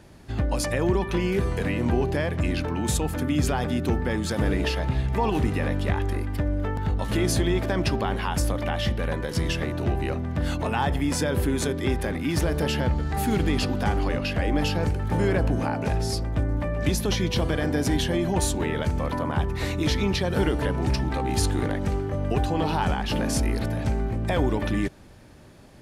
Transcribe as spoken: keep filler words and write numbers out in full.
Az Euroclear, Rainwater és Bluesoft vízlágyítók beüzemelése valódi gyerekjáték. A készülék nem csupán háztartási berendezéseit óvja. A lágyvízzel főzött étel ízletesebb, fürdés után haja sejmesebb, bőre puhább lesz. Biztosítsa berendezései hosszú élettartamát, és incsen örökre búcsút a vízkőnek. Otthona hálás lesz érte. Euroclear.